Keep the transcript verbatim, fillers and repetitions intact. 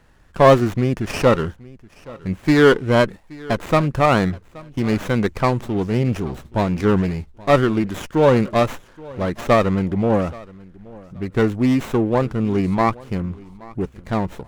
causes me to shudder, and fear that at some time he may send a council of angels upon Germany, utterly destroying us like Sodom and Gomorrah, because we so wantonly mock him with the council.